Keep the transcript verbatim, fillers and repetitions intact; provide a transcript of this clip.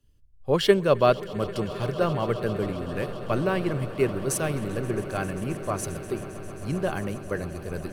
ஹோஷங்காபாத் மற்றும் ஹர்தா மாவட்டங்களில் உள்ள பல்லாயிரம் ஹெக்டேர் விவசாய நிலங்களுக்கான நீர்ப்பாசனத்தை இந்த அணை வழங்குகிறது.